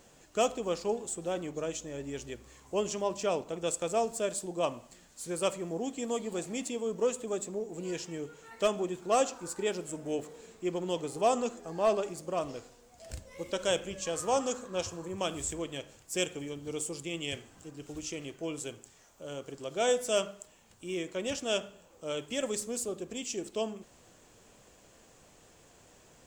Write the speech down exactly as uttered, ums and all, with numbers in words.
Как ты вошел сюда не в брачной одежде? Он же молчал. Тогда сказал царь слугам, связав ему руки и ноги, возьмите его и бросьте во тьму внешнюю. Там будет плач и скрежет зубов, ибо много званых, а мало избранных. Вот такая притча о званых. Нашему вниманию сегодня церковью для рассуждения и для получения пользы э, предлагается. И, конечно, э, первый смысл этой притчи в том,